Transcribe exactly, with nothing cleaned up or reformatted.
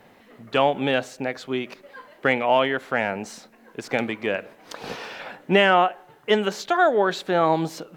Don't miss next week. Bring all your friends. It's going to be good. Now, in the Star Wars films,